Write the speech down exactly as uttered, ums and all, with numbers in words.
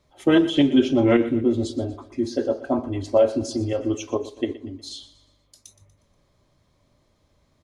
French, English, and American businessmen quickly set up companies licensing Yavluchkov's patents.